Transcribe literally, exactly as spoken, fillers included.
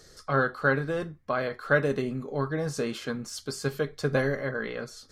are accredited by accrediting organizations specific to their areas.